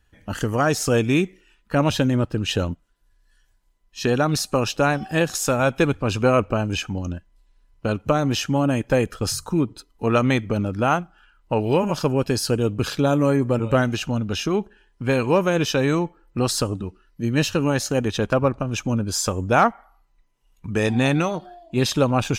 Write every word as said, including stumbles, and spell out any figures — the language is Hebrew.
החברה הישראלית, כמה שנים אתם שם? שאלה מספר שתיים, איך שרדתם את משבר אלפיים ושמונה? ב-אלפיים ושמונה הייתה התרסקות עולמית בנדל"ן, או רוב החברות הישראליות בכלל לא היו ב-אלפיים ושמונה בשוק, ורוב האלה שהיו לא שרדו. ואם יש חברה ישראלית שהייתה ב-אלפיים ושמונה ושרדה, בעינינו יש לה משהו